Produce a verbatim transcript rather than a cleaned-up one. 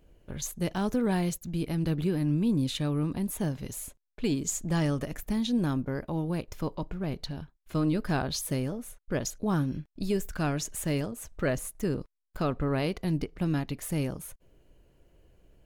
The authorized B M W and Mini showroom and service. Please dial the extension number or wait for operator. For new cars sales, press one. Used cars sales, press two. Corporate and diplomatic sales,